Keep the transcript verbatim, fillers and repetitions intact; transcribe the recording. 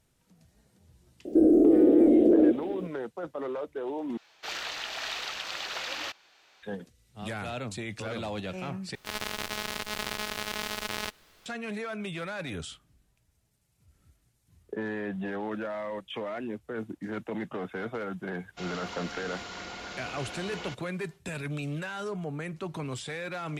En un, pues para los lados de un. Sí. Ah, ya, claro. Sí, claro. La Boyacá. Sí. ¿Cuántos años llevan Millonarios? Eh, llevo ya ocho años, pues hice todo mi proceso desde, desde las canteras. ¿A usted le tocó en determinado momento conocer a